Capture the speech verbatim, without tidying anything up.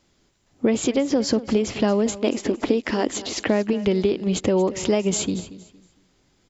Residents also placed flowers next to placards describing the late Mister Wok's legacy.